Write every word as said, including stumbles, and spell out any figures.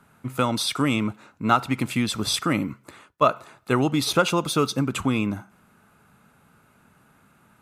film Scream, not to be confused with Scream. But there will be special episodes in between